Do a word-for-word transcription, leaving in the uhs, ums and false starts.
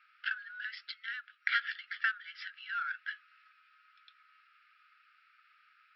from the most noble Catholic families of Europe.